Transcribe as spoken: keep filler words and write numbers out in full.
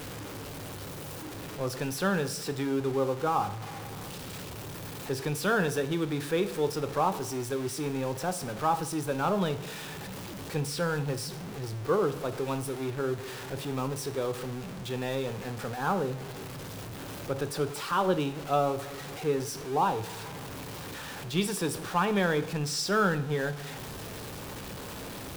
Well, his concern is to do the will of God. His concern is that he would be faithful to the prophecies that we see in the Old Testament, prophecies that not only concern his, his birth, like the ones that we heard a few moments ago from Janae and, and from Allie, but the totality of his life. Jesus' primary concern here